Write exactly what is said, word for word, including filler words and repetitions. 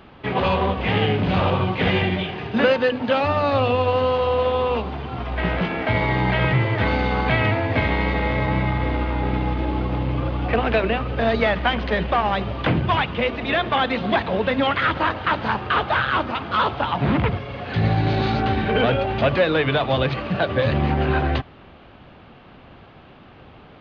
Walking, talking, living dog. Can I go now? Uh, yeah, thanks, Cliff. Bye. Bye, kids. If you don't buy this record, then you're an utter, utter, utter, utter, utter. I, I dare leave it up while I do that bit.